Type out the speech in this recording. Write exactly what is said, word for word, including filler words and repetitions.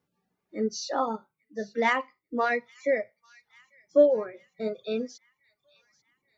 and saw the black marked shirt forward an inch.